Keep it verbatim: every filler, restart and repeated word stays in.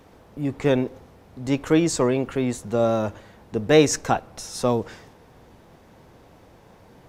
you can decrease or increase the, the base cut. So